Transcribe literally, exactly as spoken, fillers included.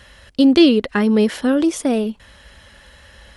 Indeed, I may fairly say